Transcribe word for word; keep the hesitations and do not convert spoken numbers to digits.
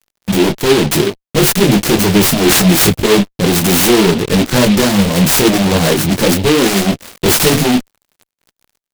we look forward to. Let's give the kids of this nation the support that is deserved and crack down on saving lives, because bullying is taking